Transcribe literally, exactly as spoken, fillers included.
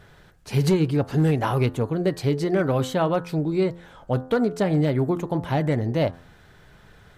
제재 얘기가 분명히 나오겠죠. 그런데 제재는 러시아와 중국이 어떤 입장이냐, 요걸 조금 봐야 되는데,